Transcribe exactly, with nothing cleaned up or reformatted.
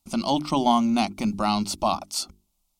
with an ultra-long neck and brown spots.